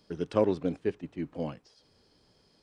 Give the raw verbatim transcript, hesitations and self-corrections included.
The total's been fifty-two points.